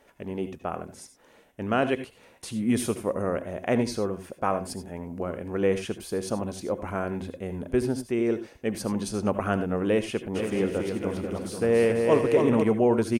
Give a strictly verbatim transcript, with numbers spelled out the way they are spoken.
and you need to balance. In magic, it's useful for uh, any sort of balancing thing, where in relationships, say someone has the upper hand in a business deal, maybe someone just has an upper hand in a relationship and you feel that you don't have enough to say. Well, but again, you know, your word is